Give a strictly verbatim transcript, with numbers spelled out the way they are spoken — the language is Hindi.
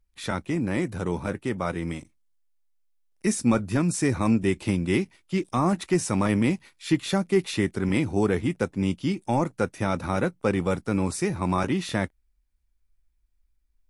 क्षा के नए धरोहर के बारे में। इस माध्यम से हम देखेंगे कि आज के समय में शिक्षा के क्षेत्र में हो रही तकनीकी और तथ्याधारक परिवर्तनों से हमारी शैक्षिक